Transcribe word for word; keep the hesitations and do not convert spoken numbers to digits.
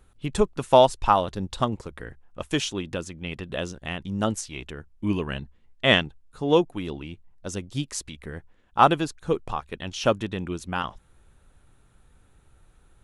He took the false palate and tongue clicker, officially designated as an enunciator, Ulurin, and, colloquially, as a geek speaker, out of his coat pocket and shoved it into his mouth.